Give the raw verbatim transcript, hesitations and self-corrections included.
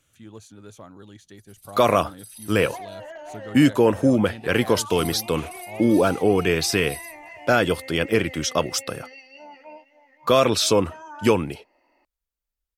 Kara, Leo. Y K:n huume- ja rikostoimiston U N O D C, pääjohtajan erityisavustaja. Carlson, Jonni.